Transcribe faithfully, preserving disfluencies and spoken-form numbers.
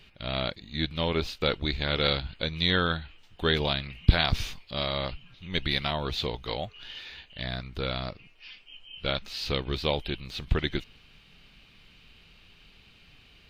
uh, you'd notice that we had a, a near gray line path uh, maybe an hour or so ago, and uh, that's uh, resulted in some pretty good